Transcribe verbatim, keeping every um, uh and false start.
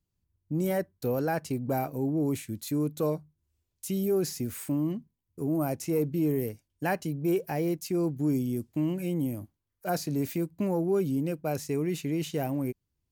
ní ẹ̀tọ́ láti gba owó oṣù tí ó tọ́, tí yóò sì fún òun àti ẹbí rẹ̀ láti gbé ayé tí ó bu iyì kún ènìyàn. A sì lè fi kún owó yìí nípasẹ̀ oríṣiríṣi àwọn ètò.